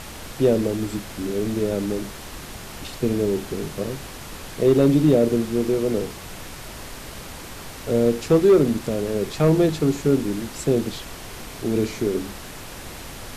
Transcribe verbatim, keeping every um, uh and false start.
Bir yandan müzik dinliyorum, bir yandan işlerine bakıyorum falan. Eğlenceli, yardımcı oluyor bana. Ee, çalıyorum bir tane, evet. Çalmaya çalışıyorum diyeyim. İki senedir uğraşıyorum.